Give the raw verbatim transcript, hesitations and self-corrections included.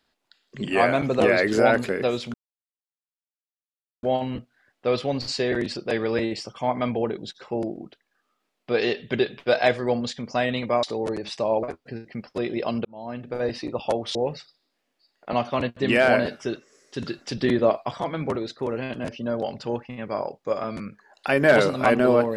Yeah, I remember there yeah, was exactly. one, there was one there was one series that they released. I can't remember what it was called, but it but it but everyone was complaining about the story of Star Wars because it completely undermined basically the whole source. And I kind of didn't yeah. want it to, to to do that. I can't remember what it was called. I don't know if you know what I'm talking about, but um, I know, I know.